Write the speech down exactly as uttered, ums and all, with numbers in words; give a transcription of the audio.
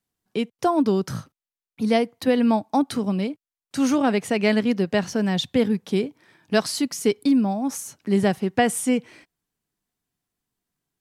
et tant d'autres. Il est actuellement en tournée, toujours avec sa galerie de personnages perruqués. Leur succès immense les a fait passer